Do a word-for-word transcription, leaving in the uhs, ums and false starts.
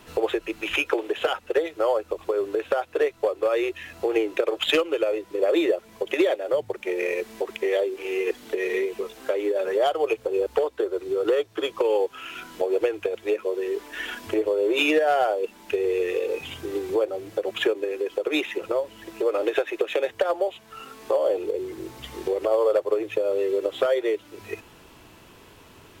cómo se tipifica un desastre, ¿no? Esto fue un desastre cuando hay una interrupción de la, de la vida cotidiana, ¿no? Porque porque hay este, pues, caída de árboles, caída de postes, derribo eléctrico, obviamente riesgo de riesgo de vida, este, y bueno, interrupción de, de servicios, ¿no? Y bueno, en esa situación estamos, ¿no? El, el gobernador de la provincia de Buenos Aires